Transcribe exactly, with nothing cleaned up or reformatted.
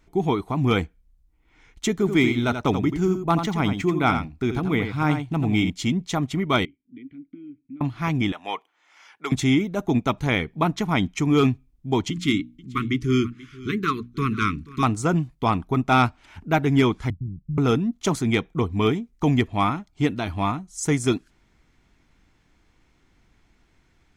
Quốc hội khóa mười. Trên cương vị là Tổng Bí thư Ban Chấp hành Trung ương Đảng từ tháng mười hai năm một nghìn chín trăm chín mươi bảy đến tháng tư năm hai nghìn lẻ một, đồng chí đã cùng tập thể Ban Chấp hành Trung ương, Bộ Chính trị, Ban Bí thư, lãnh đạo toàn Đảng, toàn dân, toàn quân ta đạt được nhiều thành tựu lớn trong sự nghiệp đổi mới, công nghiệp hóa, hiện đại hóa, xây dựng.